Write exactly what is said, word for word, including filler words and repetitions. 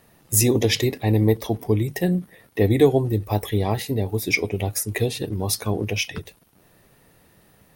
Sie untersteht einem Metropoliten, der wiederum dem Patriarchen der Russisch-Orthodoxen Kirche in Moskau untersteht.